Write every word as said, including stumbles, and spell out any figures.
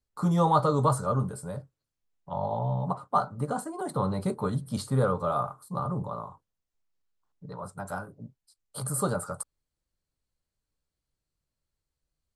国をまたぐバスがあるんですね。ああ、ま、まあ、出稼ぎの人はね、結構息してるやろうから、そんなのあるんかな。でも、なんか、きつそうじゃないですか。